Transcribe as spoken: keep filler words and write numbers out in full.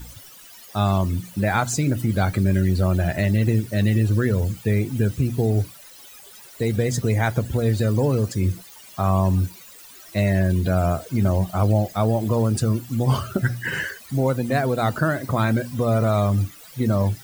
Um, I've seen a few documentaries on that, and it is and it is real. They the people they basically have to pledge their loyalty. Um, and uh, you know, I won't I won't go into more more than that with our current climate, but um, you know,